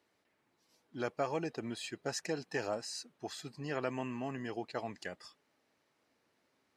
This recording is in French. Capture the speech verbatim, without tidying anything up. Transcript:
La parole est à Monsieur Pascal Terrasse, pour soutenir l'amendement numéro quarante-quatre.